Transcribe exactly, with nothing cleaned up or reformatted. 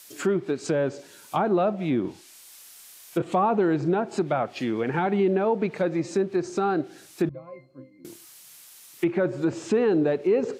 truth that says, I love you. The Father is nuts about you. And how do you know? Because He sent His Son to die for you. Because the sin that is